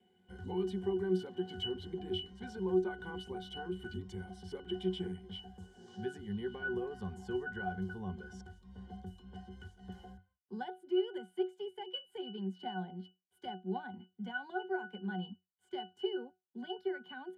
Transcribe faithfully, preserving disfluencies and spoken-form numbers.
Loyalty program subject to terms and conditions. Visit Lowe's dot com slash terms for details. Subject to change. Visit your nearby Lowe's on Silver Drive in Columbus. Let's do the sixty second savings challenge. Step one, download Rocket Money. Step two, link your accounts